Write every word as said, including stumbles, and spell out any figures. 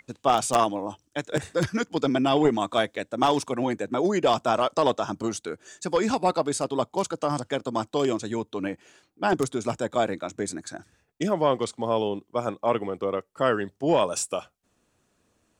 että päässä aamulla. Et, et, nyt muuten mennään uimaan kaikkea, että mä uskon uintiin, että me uidaan tämä talo tähän pystyy. Se voi ihan vakavissaan tulla koska tahansa kertomaan, että toi on se juttu, niin mä en pystyisi lähteä Kairin kanssa bisnekseen. Ihan vaan, koska mä haluan vähän argumentoida Kairin puolesta.